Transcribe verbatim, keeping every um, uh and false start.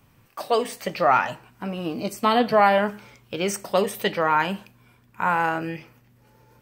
close to dry. I mean, it's not a dryer. It is close to dry. Um,